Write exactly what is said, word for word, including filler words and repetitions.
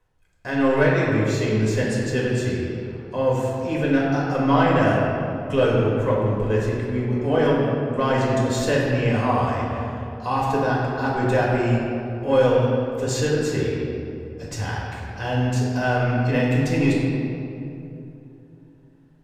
And already we've seen the sensitivity of even a, a minor global problem politically, with oil rising to a seven-year high after that Abu Dhabi oil facility attack. And um, you know, it continues